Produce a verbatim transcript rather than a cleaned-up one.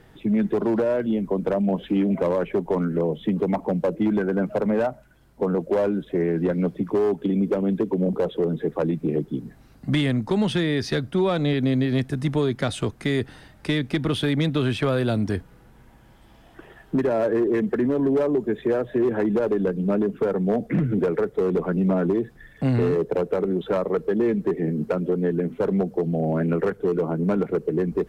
Crecimiento rural y encontramos sí un caballo con los síntomas compatibles de la enfermedad, con lo cual se diagnosticó clínicamente como un caso de encefalitis equina. Bien, ¿cómo se, se actúan en, en, en este tipo de casos? ¿Qué, qué, qué procedimiento se lleva adelante? Mira, eh, en primer lugar lo que se hace es aislar el animal enfermo del resto de los animales, uh-huh. eh, tratar de usar repelentes, en, tanto en el enfermo como en el resto de los animales, repelentes